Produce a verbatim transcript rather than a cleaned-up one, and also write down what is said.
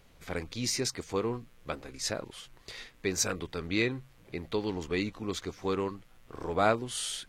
franquicias que fueron vandalizados, pensando también en todos los vehículos que fueron robados